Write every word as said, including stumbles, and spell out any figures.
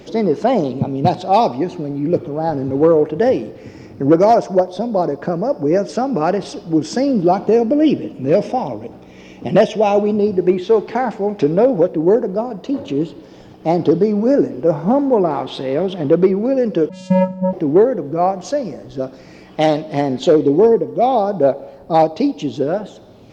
anything. I mean, that's obvious when you look around in the world today. And regardless of what somebody come up with, somebody will seem like they'll believe it and they'll follow it. And that's why we need to be so careful to know what the Word of God teaches and to be willing to humble ourselves and to be willing to what the Word of God says. Uh, and, and so the Word of God uh, uh, teaches us